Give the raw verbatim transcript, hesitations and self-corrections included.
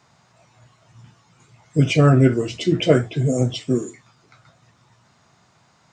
The tourniquet was too tight to unscrew.